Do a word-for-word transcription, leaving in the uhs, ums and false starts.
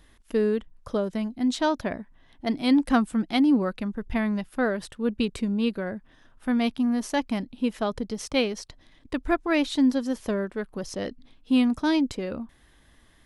food, clothing, and shelter. An income from any work in preparing the first would be too meager. For making the second he felt a distaste. The preparations of the third requisite he inclined to.